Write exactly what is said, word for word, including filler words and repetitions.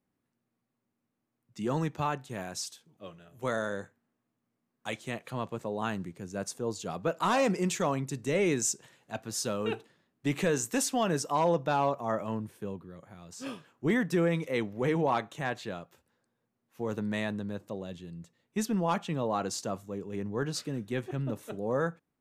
The only podcast oh, no. where I can't come up with a line because that's Phil's job. But I am introing today's episode because this one is all about our own Phil Grotehouse. We are doing a Waywalk catch-up for the man, the myth, the legend. He's been watching a lot of stuff lately, and we're just going to give him the floor